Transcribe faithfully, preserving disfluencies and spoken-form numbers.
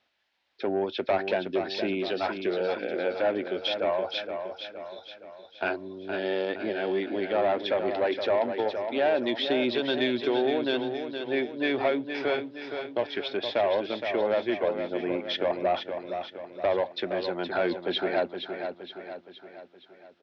towards the back end of the season after a, a very good start, and uh, you know we, we got out of it late on, but yeah, new season, a new dawn, and new new hope for not just ourselves. I'm sure everybody in the league's got that that optimism and hope as we had.